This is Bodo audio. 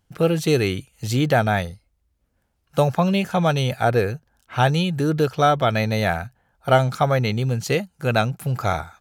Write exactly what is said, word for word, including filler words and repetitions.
फोर जेरै जि दानाय। दंफांनि खामानि आरो हानि दो-दोख्ला बानायनाया रां खामायनायनि मोनसे गोनां फुंखा।